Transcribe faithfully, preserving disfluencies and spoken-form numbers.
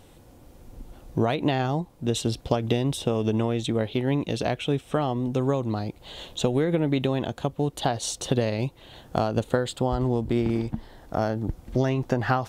Right now, this is plugged in, so the noise you are hearing is actually from the Rode mic. So we're going to be doing a couple tests today. Uh, the first one will be uh, length and how